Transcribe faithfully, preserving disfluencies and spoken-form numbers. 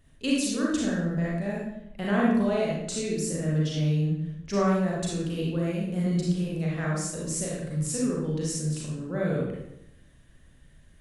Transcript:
"It's your turn, Rebecca, and I'm glad, too," said Emma Jane, drawing up to a gateway and indicating a house that was set a considerable distance from the road.